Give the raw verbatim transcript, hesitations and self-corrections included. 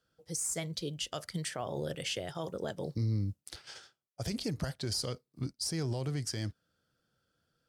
percentage of control at a shareholder level. Mm. I think in practice I see a lot of examples